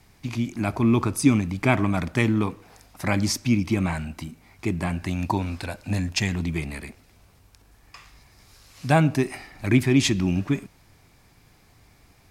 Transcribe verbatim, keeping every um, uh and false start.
la collocazione di Carlo Martello fra gli spiriti amanti che Dante incontra nel cielo di Venere. Dante riferisce dunque